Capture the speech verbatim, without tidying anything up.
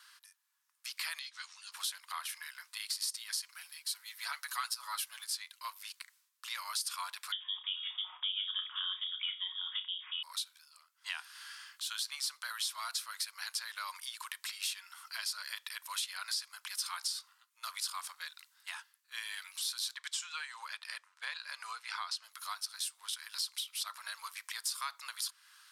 vi kan ikke være hundrede procent rationelle. Det eksisterer simpelthen ikke. Så vi, vi har en begrænset rationalitet, og vi bliver også trætte på det. Og så videre. Ja. Så sådan en som Barry Schwartz for eksempel, han taler om ego depletion, altså at, at vores hjerne simpelthen bliver træt, når vi træffer valg. Ja. Øhm, så, så det betyder jo, at, at valg er noget, vi har som en begrænset ressource, eller som, som sagt på en anden måde, vi bliver træt, når vi